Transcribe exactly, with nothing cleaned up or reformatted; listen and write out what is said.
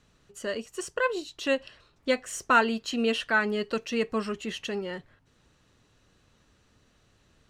i chcę sprawdzić, czy jak spali ci mieszkanie, to czy je porzucisz, czy nie.